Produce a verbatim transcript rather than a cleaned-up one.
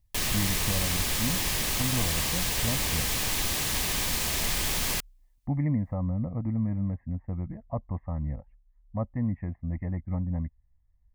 bilgisayar araştırma sonucu olarak da Planck. Bu bilim insanlarına ödülün verilmesinin sebebi attosaniyeler. Maddenin içerisindeki elektron dinamik